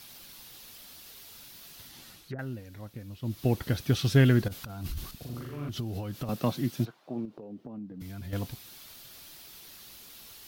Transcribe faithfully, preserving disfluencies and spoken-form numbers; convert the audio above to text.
Jälleenrakennus on podcast, jossa selvitetään, kuinka Joensuu hoitaa taas itsensä kuntoon pandemian helpottua.